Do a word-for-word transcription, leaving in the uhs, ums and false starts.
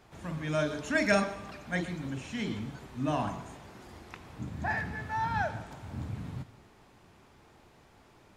from below the trigger, making the machine live.